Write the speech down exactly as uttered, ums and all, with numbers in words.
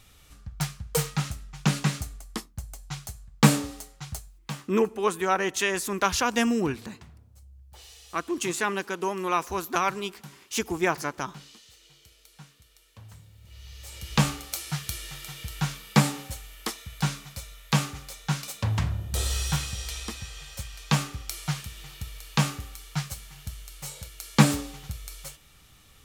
Nu poți deoarece sunt așa de multe. Atunci înseamnă că Domnul a fost darnic și cu viața ta.